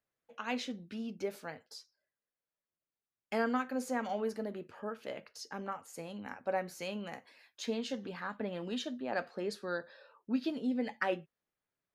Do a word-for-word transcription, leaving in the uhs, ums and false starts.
I should be different. And I'm not gonna say I'm always gonna be perfect. I'm not saying that, but I'm saying that change should be happening and we should be at a place where we can even